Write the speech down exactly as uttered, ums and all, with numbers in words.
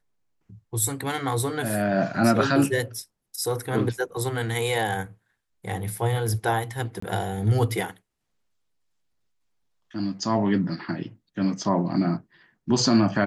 خصوصا كمان ان اظن في آه انا الاتصالات دخلت. بالذات، الاتصالات كمان قلت. بالذات اظن ان هي يعني الفاينلز بتاعتها بتبقى موت يعني. كانت صعبة جدا حقيقي، كانت صعبة. انا بص انا